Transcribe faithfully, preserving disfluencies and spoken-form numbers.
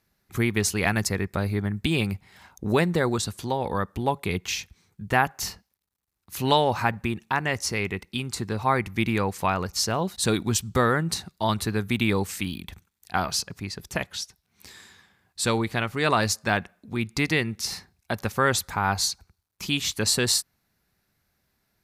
previously annotated by a human being, when there was a flaw or a blockage, that flaw had been annotated into the hard video file itself, so it was burned onto the video feed as a piece of text. So we kind of realized that we didn't, at the first pass, teach the system